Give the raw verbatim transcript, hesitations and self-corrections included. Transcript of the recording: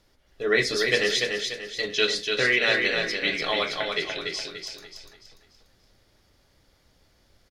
The race was finished in just thirty-nine minutes, beating all expectations.